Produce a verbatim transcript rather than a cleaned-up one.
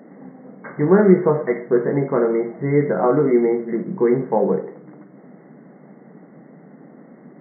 Human resource experts and economists say the outlook remains bleak going forward.